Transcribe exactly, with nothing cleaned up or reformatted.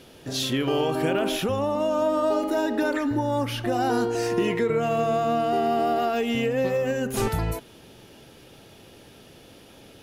Чего хорошо, так гармошка играет.